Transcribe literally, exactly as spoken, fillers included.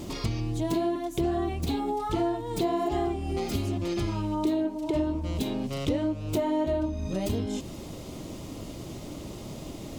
just like the ones I used to know. Doop doop, doop da doop, where the